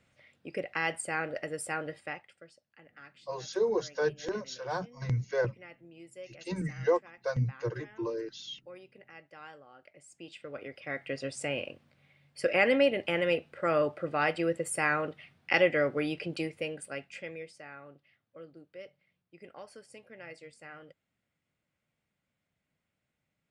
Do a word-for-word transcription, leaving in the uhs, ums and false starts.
You could add sound as a sound effect for an action. El seu hostatge serà l'infern, i quin lloc tan terrible és. Or you can add dialogue as speech for what your characters are saying. So Animate and Animate Pro provide you with a sound editor where you can do things like trim your sound or loop it. You can also synchronize your sound